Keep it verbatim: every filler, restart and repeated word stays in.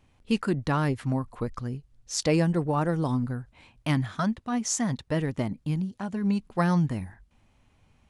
He could dive more quickly, stay underwater longer, and hunt by scent better than any other mink round there.